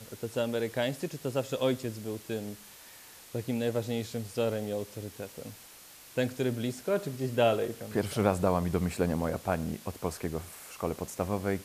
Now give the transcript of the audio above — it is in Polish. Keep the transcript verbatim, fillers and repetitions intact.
tacy amerykańscy, czy to zawsze ojciec był tym takim najważniejszym wzorem i autorytetem? Ten, który blisko, czy gdzieś dalej? Tam Pierwszy raz dała mi do myślenia moja pani od polskiego w szkole podstawowej,